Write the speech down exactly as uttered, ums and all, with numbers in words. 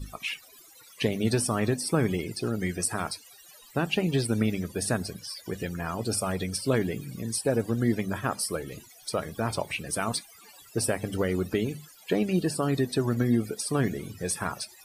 much. Jamie decided slowly to remove his hat. That changes the meaning of the sentence, with him now deciding slowly instead of removing the hat slowly, so that option is out. The second way would be, Jamie decided to remove slowly his hat.